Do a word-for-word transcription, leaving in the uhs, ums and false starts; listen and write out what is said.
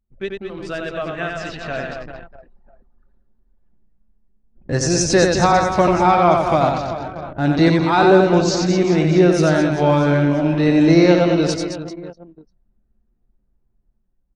bitten um seine Barmherzigkeit. Es ist der Tag von Arafat, an dem alle Muslime hier sein wollen, um den Lehren des